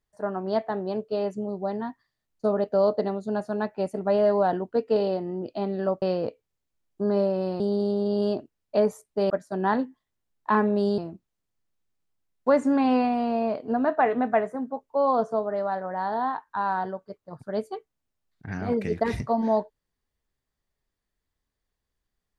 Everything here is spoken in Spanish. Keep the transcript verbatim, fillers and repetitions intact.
gastronomía también, que es muy buena. Sobre todo tenemos una zona que es el Valle de Guadalupe, que en, en lo que me y este personal a mí pues me no me, pare, me parece un poco sobrevalorada a lo que te ofrecen. Ah, okay, Necesitas okay. como